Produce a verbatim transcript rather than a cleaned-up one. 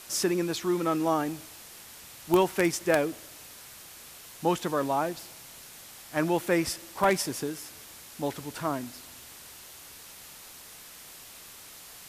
sitting in this room and online, will face doubt most of our lives, and will face crises multiple times.